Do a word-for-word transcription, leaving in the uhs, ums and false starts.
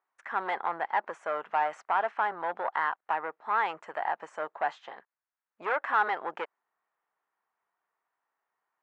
Comment on the episode via Spotify mobile app by replying to the episode question. Your comment will get